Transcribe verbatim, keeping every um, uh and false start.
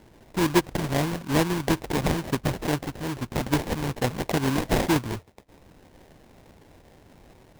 Peu doctoral, l'année doctorale fait partie intégrante du type vestimentaire académique suédois.